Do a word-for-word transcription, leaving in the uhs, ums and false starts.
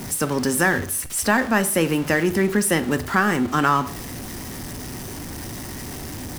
desserts. Start by saving thirty-three percent with Prime on all